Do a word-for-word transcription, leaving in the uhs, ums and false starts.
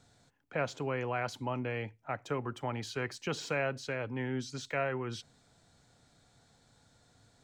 Passed away last Monday, October twenty-sixth. Just sad, sad news. This guy was